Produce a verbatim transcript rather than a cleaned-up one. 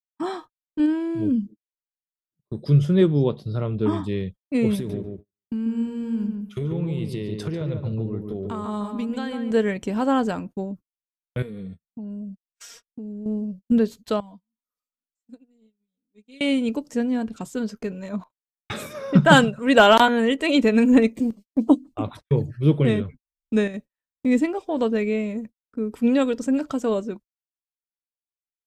뭐 음. 그 군 수뇌부 같은 사람들 이제 예. 없애고 음. 조용히 이제 처리하는 방법을 또 아 민간인들을 이렇게 하살하지 않고. 예. 어. 오. 근데 진짜 지선님 외계인이 꼭 지선님한테 갔으면 좋겠네요. 일단 우리나라는 일 등이 되는 거니까. 아 그쵸. 네. 무조건이죠. 네. 이게 생각보다 되게 그 국력을 또 생각하셔 가지고